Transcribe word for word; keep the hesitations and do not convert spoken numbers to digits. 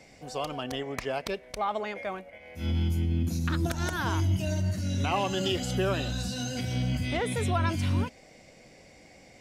was on in my Nehru jacket. Lava lamp going. Ah. Now I'm in the experience. This is what I'm talking about.